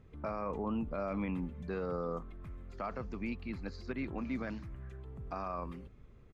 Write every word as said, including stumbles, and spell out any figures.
uh, on, uh, I mean, the start of the week is necessary only when um,